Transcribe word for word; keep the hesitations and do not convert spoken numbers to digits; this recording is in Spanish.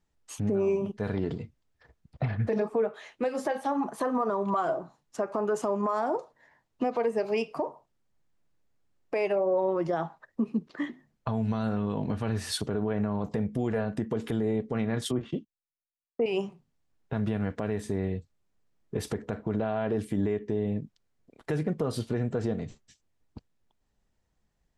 No, Sí, terrible. te lo juro. Me gusta el sam- salmón ahumado. O sea, cuando es ahumado, me parece rico, pero ya. Ahumado, me parece súper bueno. Tempura, tipo el que le ponen al sushi, Sí, también me parece espectacular. El filete, casi que en todas sus presentaciones.